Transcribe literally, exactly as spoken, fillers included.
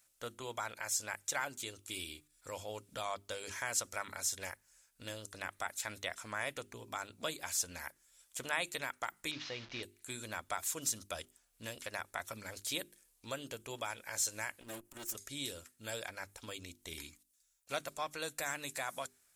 ទទួលបានអាសនៈច្រើនជាងគេរហូតដល់ទៅห้าสิบห้าអាសនៈនិងគណៈបច្ឆន្ទៈខ្មែរទទួលបានបីអាសនៈចំណែកគណៈបកពីរផ្សេងទៀតគឺគណៈបកហ៊ុនស៊ិនប៉ិចនិងគណៈបកកម្លាំងជាតិមិនទទួលបានអាសនៈនៅព្រឹទ្ធសភានៅអាណត្តិថ្មីនេះទេលទ្ធផលផ្លូវការនៃការបោះ